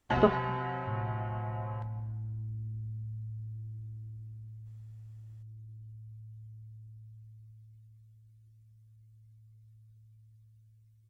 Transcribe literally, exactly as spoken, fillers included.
تحفة.